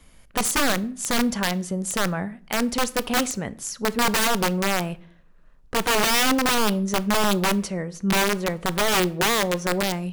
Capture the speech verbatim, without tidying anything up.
The sun, sometimes in summer, enters the casements with reviving ray, but the long rains of many winters moulder the very walls away.